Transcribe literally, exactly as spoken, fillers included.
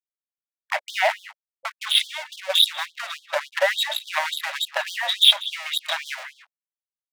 Atenció, qui no s'electa les empreses i les seves tarees i subministració.